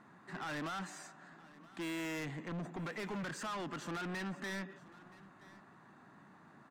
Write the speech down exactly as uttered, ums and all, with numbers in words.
además que hemos he conversado personalmente